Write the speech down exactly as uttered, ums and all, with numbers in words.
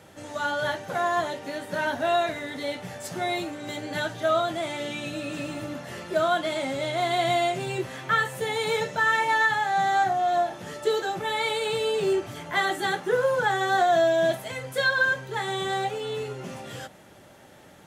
While I cried, cause I heard it screaming out your name, your name. I set fire to the rain as I threw us into a flame.